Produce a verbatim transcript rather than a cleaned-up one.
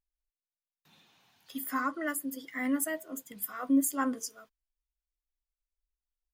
Die Farben lassen sich einerseits aus den Farben des Landeswappens